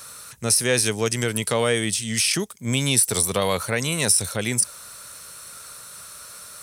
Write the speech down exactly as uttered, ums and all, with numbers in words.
На связи Владимир Николаевич Ющук, министр здравоохранения Сахалинска.